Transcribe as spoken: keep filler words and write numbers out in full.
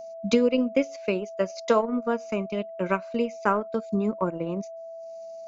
During this phase, the storm was centered roughly south of New Orleans.